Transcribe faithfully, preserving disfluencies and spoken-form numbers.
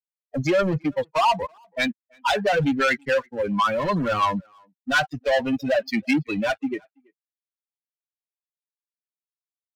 and dealing with people's problems. And I've got to be very careful in my own realm not to delve into that too deeply, not to get